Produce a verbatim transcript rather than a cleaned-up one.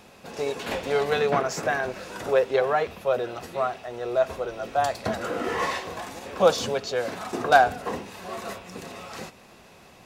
You really want to stand with your right foot in the front and your left foot in the back and push with your left.